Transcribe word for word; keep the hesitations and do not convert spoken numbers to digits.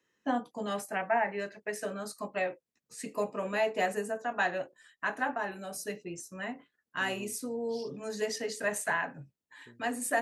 tanto com o nosso trabalho e outra pessoa não se, compre, se compromete, às vezes atrapalha, atrapalha o nosso serviço, né? Aí isso nos deixa estressado. Mas isso é